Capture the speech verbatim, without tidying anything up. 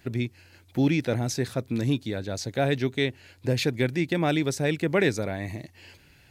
भी पूरी तरह से ख़त्म नहीं किया जा सका है, जो कि दहशतगर्दी के माली वसाइल के बड़े ज़राए हैं।